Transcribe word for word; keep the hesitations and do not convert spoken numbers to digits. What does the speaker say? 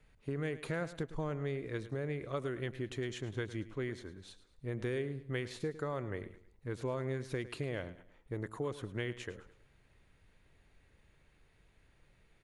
He may cast upon me as many other imputations as he pleases, and they may stick on me as long as they can in the course of nature.